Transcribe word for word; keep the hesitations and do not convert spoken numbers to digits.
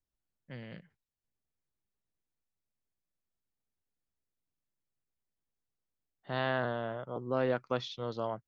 Hmm. He, vallahi yaklaştın o zaman.